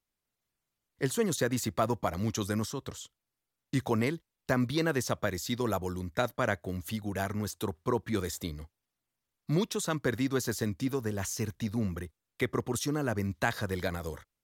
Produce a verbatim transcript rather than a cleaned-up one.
El sueño se ha disipado para muchos de nosotros, y con él también ha desaparecido la voluntad para configurar nuestro propio destino. Muchos han perdido ese sentido de la certidumbre que proporciona la ventaja del ganador.